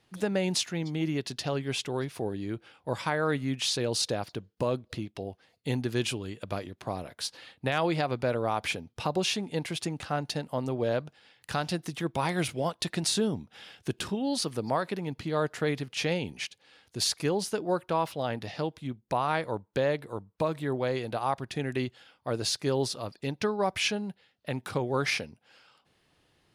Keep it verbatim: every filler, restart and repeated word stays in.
the mainstream media to tell your story for you, or hire a huge sales staff to bug people individually about your products. Now we have a better option. Publishing interesting content on the web, content that your buyers want to consume. The tools of the marketing and P R trade have changed. The skills that worked offline to help you buy or beg or bug your way into opportunity are the skills of interruption and coercion.